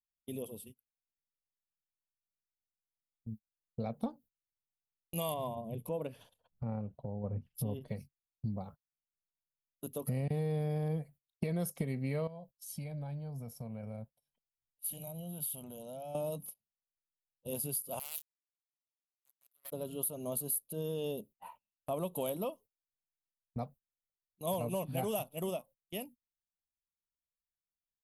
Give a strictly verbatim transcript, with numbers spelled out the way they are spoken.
Filoso, sí. ¿Plata? No, el cobre. Al cobre. Ok, Sí, va. te toca. Eh, ¿quién escribió Cien años de soledad? Cien años de soledad. Es este. Ah, Vargas Llosa, no es este. ¿Pablo Coelho? No, No, la, no, op- la- Neruda, Neruda. ¿Quién?